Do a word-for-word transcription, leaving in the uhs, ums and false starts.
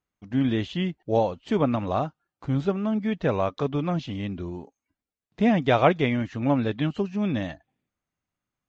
륜레시 워 쯔반남라 군섬능규 텔라 거두낭신 인도 대한 야갈 개용 중람 레딘 속중네